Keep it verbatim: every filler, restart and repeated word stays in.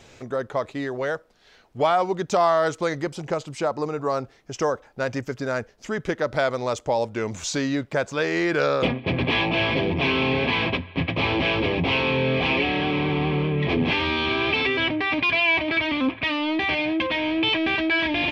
I'm Greg Koch here, where? Wildwood Guitars, playing a Gibson Custom Shop limited run, historic nineteen fifty-nine, three pickup having Les Paul of Doom. See you cats later.